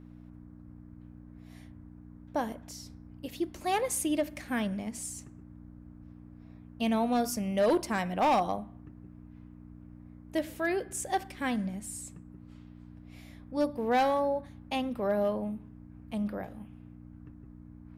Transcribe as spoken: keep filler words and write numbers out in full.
But if you plant a seed of kindness in almost no time at all, the fruits of kindness will grow and grow and grow.